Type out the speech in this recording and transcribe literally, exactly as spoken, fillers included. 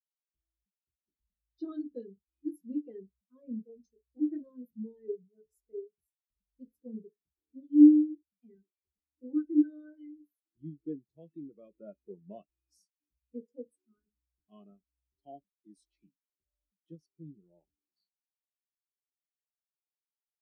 Jonathan, this weekend I am going to organize my workspace. It's going to be clean and organized. You've been talking about that for months. It takes time. Anna, talk is cheap. Just clean your office.